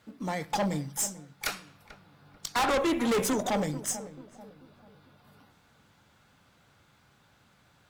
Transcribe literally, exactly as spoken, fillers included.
my comment. I will be delay to comment.